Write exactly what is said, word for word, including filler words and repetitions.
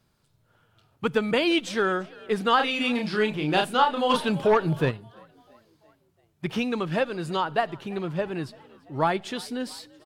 But the major is not eating and drinking. That's not the most important thing. The kingdom of heaven is not that. The kingdom of heaven is righteousness,